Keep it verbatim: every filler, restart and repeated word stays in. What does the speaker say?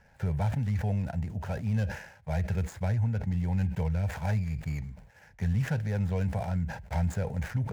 für Waffenlieferungen an die Ukraine weitere zweihundert Millionen Dollar freigegeben. Geliefert werden sollen vor allem Panzer und Flug